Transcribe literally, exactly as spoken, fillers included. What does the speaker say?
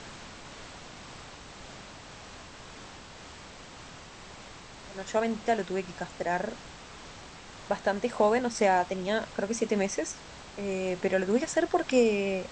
Bueno, yo a Bendita lo tuve que castrar bastante joven, o sea, tenía creo que siete meses, eh, pero lo tuve que hacer porque